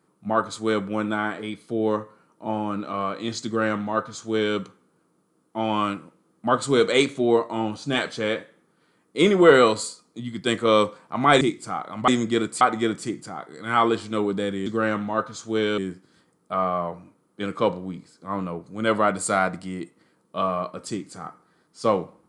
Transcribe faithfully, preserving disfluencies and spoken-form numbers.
Marcus Webb one nine eight four on uh, Instagram, Marcus Webb on Marcus Webb eight four on Snapchat. Anywhere else you could think of, I might TikTok. I might even get a to get a TikTok, and I'll let you know what that is. Instagram, Marcus Webb is uh, in a couple weeks. I don't know, whenever I decide to get uh, a TikTok. So